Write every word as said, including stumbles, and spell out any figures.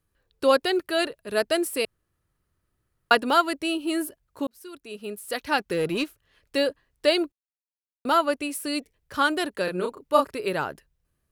طوطن کٔر رتن سین پدماؤتی ہنٛز خوٗبصوٗرتی ہٕنٛز سٮ۪ٹھاہ تعریف تہٕ تٔمۍ پدماؤتی سۭتۍ خانٛدر کرنُک پختہٕ ارادٕ۔